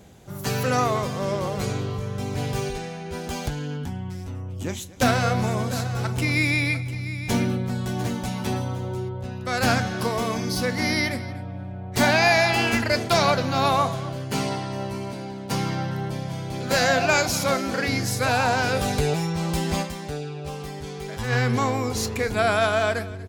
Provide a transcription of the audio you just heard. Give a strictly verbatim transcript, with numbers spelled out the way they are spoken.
Flor, ya estamos aquí para conseguir el retorno de las sonrisas. Tenemos que dar